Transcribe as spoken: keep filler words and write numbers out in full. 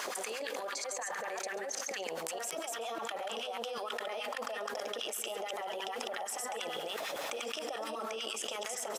तेल और छह सात बड़े चम्मच क्रीम लें। सबसे पहले हम कढ़ाई लेंगे और कढ़ाई को गर्म करके इसके अंदर डालेंगे थोड़ा सा तेल लें। तेल के गर्म होते ही इसके अंदर